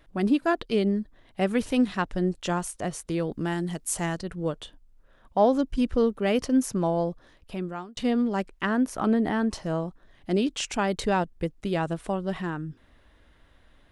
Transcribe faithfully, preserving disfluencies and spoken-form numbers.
When he got in, everything happened just as the old man had said it would. All the people, great and small, came round him like ants on an ant-hill, and each tried to outbid the other for the ham.